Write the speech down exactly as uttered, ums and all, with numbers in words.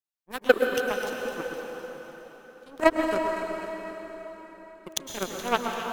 Radio Uczta Dzień dobry.